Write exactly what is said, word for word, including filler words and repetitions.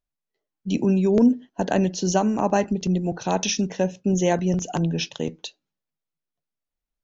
Die Union hat eine Zusammenarbeit mit den demokratischen Kräften Serbiens angestrebt.